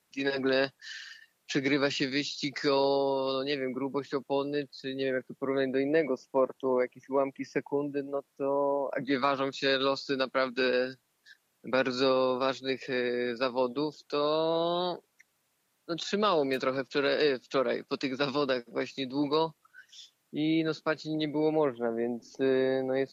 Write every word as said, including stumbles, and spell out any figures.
i nagle przegrywa się wyścig o, no nie wiem, grubość opony, czy nie wiem, jak to porównać do innego sportu, jakieś ułamki sekundy, no to, a gdzie ważą się losy naprawdę bardzo ważnych y, zawodów, to no, trzymało mnie trochę wczoraj, y, wczoraj po tych zawodach właśnie długo i no spać nie było można, więc y, no jest